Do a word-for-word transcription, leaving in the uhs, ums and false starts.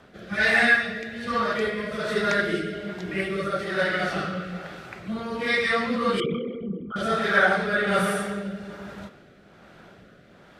大変貴重な経験をさせていただき、勉強させていただきました。この経験をもとに、あさってから始まります